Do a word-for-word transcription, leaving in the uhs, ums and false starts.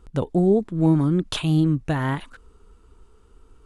The old woman came back.